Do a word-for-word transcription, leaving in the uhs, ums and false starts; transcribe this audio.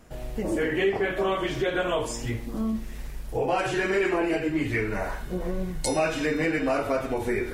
Sergei Petrovici Gedanovski. Mm. Omagile mele, Maria Dimitrievna. Mm. Omagile mele, Marfa Timofeevna.